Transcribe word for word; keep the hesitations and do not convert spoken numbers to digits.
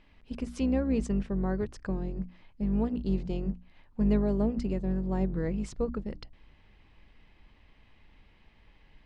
He could see no reason for Margaret's going, and one evening, when they were alone together in the library, he spoke of it.